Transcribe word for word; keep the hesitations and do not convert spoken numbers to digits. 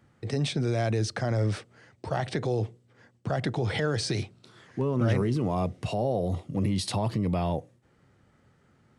Attention to that is kind of practical, practical heresy. Well, and right? There's a reason why Paul, when he's talking about